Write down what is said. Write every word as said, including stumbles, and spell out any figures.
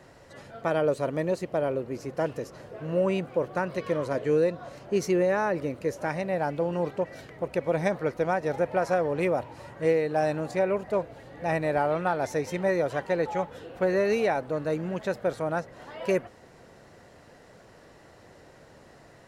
para los armenios y para los visitantes. Muy importante que nos ayuden, y si ve a alguien que está generando un hurto, porque por ejemplo el tema de ayer de Plaza de Bolívar, eh, la denuncia del hurto la generaron a las seis y media, o sea que el hecho fue de día, donde hay muchas personas que